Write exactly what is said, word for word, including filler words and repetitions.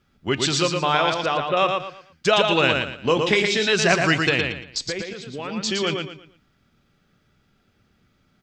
which is a mile south of Dublin. Location is everything. Spaces one, two, and